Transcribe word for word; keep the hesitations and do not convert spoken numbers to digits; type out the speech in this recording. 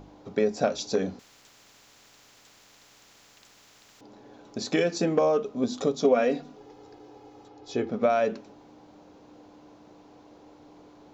will be attached to. The skirting board was cut away to provide